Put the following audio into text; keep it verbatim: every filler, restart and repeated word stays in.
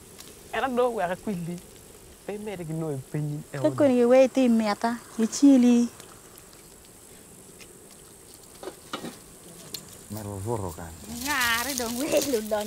Era do wa quindi pe mere che noi pegni e con i weti meta i chili mero vorro kan ngare dong we lu don